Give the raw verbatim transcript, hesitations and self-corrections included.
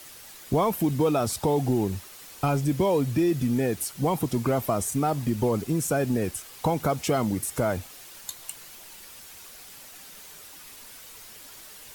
One footballer score goal. As the ball dey the net, one photographer snap the ball inside net, come capture am with sky.